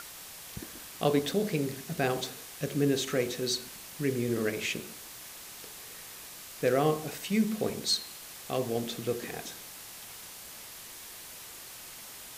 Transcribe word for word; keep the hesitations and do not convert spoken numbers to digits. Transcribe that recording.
I'll be talking about administrators' remuneration. There are a few points I'll want to look at.